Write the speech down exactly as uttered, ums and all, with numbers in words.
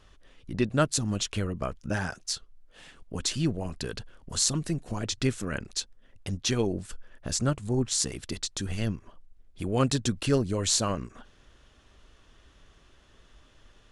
He did not so much care about that. What he wanted was something quite different, and Jove has not vouchsafed it to him. He wanted to kill your son.